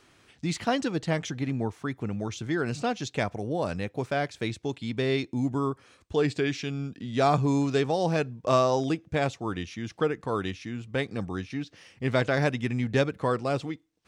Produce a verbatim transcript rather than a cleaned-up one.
These kinds of attacks are getting more frequent and more severe, and it's not just Capital One. Equifax, Facebook, eBay, Uber, PlayStation, Yahoo, they've all had uh, leaked password issues, credit card issues, bank number issues. In fact, I had to get a new debit card last week